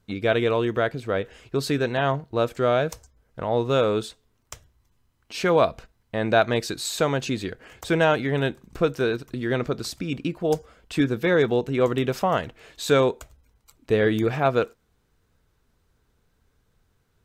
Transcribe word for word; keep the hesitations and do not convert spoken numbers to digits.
you got to get all your brackets right. You'll see that now left drive and all of those show up, and that makes it so much easier. So now you're going to put the you're going to put the speed equal to the variable that you already defined. So there you have it.